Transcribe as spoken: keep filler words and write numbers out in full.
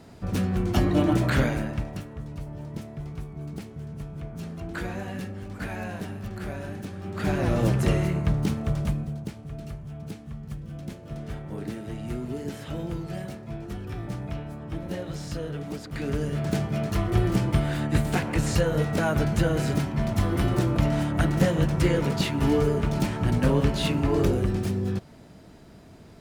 I'm gonna cry. Cry, cry, cry, cry all day. Whatever you're withholding, I never said it was good. If I could sell it by the dozen, I never dare, but you would. I know that you would.